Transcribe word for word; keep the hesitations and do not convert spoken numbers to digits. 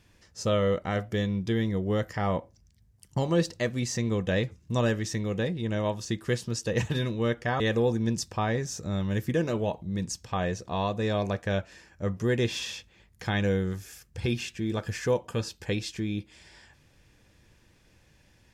So I've been doing a workout almost every single day. Not every single day, you know, obviously Christmas Day I didn't work out. I had all the mince pies, um, and if you don't know what mince pies are, they are like a, a British kind of pastry, like a short crust pastry.